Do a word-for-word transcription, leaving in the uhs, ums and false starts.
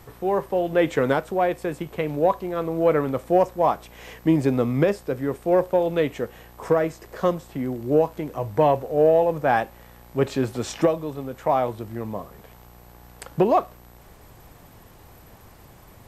fourfold nature, and that's why it says he came walking on the water in the fourth watch. It means in the midst of your fourfold nature, Christ comes to you walking above all of that, which is the struggles and the trials of your mind. But look,